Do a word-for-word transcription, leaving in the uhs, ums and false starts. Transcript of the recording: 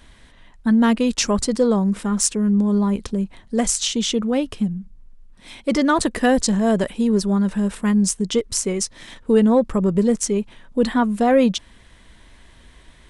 And Maggie trotted along faster and more lightly, lest she should wake him. It did not occur to her that he was one of her friends the gypsies, who in all probability would have very